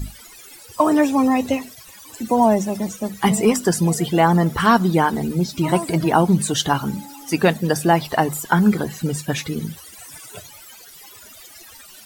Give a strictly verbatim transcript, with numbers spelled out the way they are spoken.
Oh, and there's one right there. The boys, I guess. Als erstes muss ich lernen, Pavianen nicht direkt in die Augen zu starren. Sie könnten das leicht als Angriff missverstehen.